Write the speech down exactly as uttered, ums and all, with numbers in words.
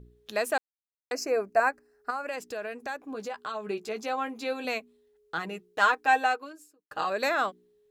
फाटल्या सप्तकाच्या शेवटाक हांव रेस्टॉरंटांत म्हजें आवडीचें जेवण जेवलें आनी ताका लागून सुखावलें हांव.